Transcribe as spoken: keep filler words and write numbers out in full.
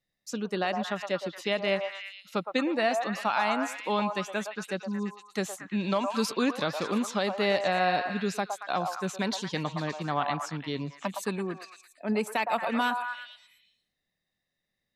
absolute Leidenschaft ja für Pferde verbindest und vereinst und durch das bist ja du das Nonplusultra für uns heute, äh, wie du sagst, auf das Menschliche nochmal genauer einzugehen. Absolut. Und ich sage auch immer,